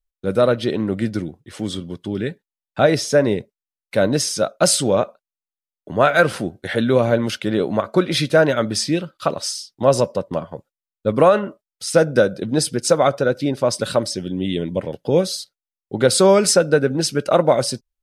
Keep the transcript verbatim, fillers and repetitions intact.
لدرجة إنه قدروا يفوزوا البطولة. هاي السنة كان لسه أسوأ وما عرفوا يحلوها هاي المشكلة، ومع كل إشي تاني عم بيصير خلص ما زبطت معهم. لبران سدد بنسبة سبعة وثلاثين فاصلة خمسة بالمية من برا القوس، وغاسول سدد بنسبة أربعة وستين